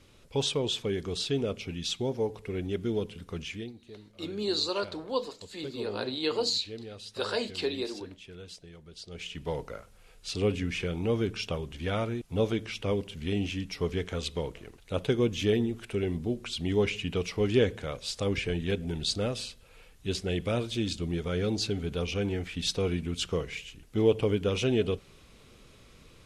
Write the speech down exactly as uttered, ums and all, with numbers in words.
Posłał swojego Syna, czyli Słowo, które nie było tylko dźwiękiem, ale było od tego momentu ziemia stała się miejscem cielesnej obecności Boga. Zrodził się nowy kształt wiary, nowy kształt więzi człowieka z Bogiem. Dlatego dzień, w którym Bóg z miłości do człowieka stał się jednym z nas, jest najbardziej zdumiewającym wydarzeniem w historii ludzkości. Było to wydarzenie do